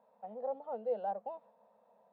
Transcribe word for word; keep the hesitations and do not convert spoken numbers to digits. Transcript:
பயங்கரமாக வந்து எல்லாருக்கும்